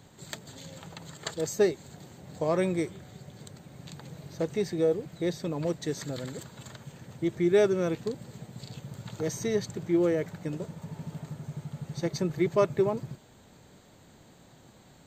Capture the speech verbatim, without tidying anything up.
SI Korangi Satish గారు case నమోదు చేసినారండి. ఈ ఫిర్యాదు మేరకు ఎస్సీ ఎస్టీ పిఓ యాక్ట్ కింద సెక్షన్ త్రీ ఫార్టీ వన్